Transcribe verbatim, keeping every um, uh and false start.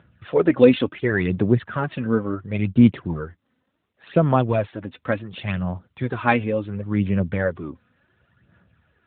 Before the glacial period, the Wisconsin River made a detour, some mile west of its present channel, through the high hills in the region of Baraboo.